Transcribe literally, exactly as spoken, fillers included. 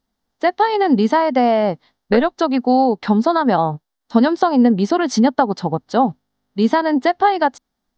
세파이는 리사에 대해 매력적이고 겸손하며 전염성 있는 미소를 지녔다고 적었죠. 리사는 세파이가